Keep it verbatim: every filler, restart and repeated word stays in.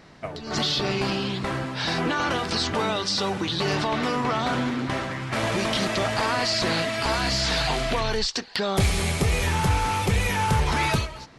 Oh. To the shade, not of this world, so we live on the run. We keep our eyes set, eyes set on what is to come.